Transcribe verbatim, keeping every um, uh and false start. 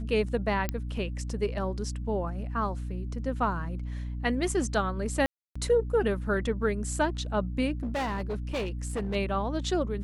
gave the bag of cakes to the eldest boy, Alfie, to divide, and Missus Donnelly said too good of her to bring such a big bag of cakes, and made all the children